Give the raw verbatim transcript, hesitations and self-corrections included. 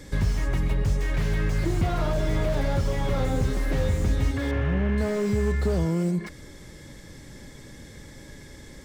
I know you were going